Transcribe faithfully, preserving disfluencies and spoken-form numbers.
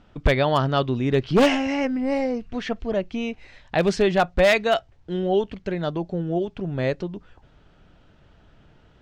pegar um Arnaldo Lira aqui, é, é, puxa por aqui. Aí você já pega um outro treinador com um outro método,